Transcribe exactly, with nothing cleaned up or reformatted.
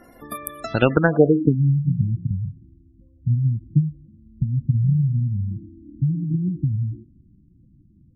रब ना करे